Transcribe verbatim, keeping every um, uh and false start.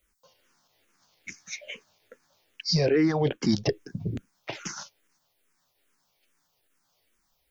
Yerra-yawen-t-id.